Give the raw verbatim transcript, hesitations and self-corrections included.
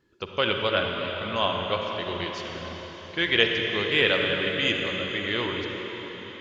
võtab palju paremini kui noa või kahvli kuhjutsemine. Köögirätikuga keeramine või piirkond on kõige jõulisem.